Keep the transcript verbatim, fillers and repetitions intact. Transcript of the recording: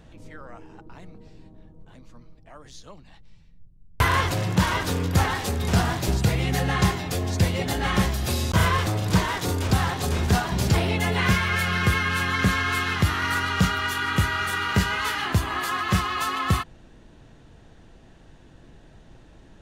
Vera, I'm... I'm from Arizona. Staying alive, staying alive. Staying alive.